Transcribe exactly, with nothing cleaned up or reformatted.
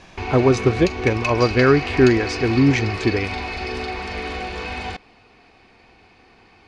I was the victim of a very curious illusion today.